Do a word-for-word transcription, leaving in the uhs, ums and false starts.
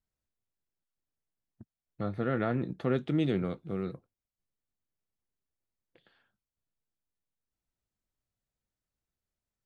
あ、それはラン、トレッドミルに乗乗るの？